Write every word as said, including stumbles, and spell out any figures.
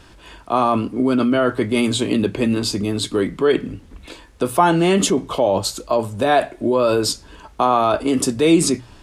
um, when America gains her independence against Great Britain. The financial cost of that was, uh, in today's